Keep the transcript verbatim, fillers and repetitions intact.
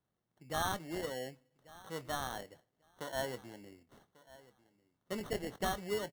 God will provide for all of your needs. Let me say this, God will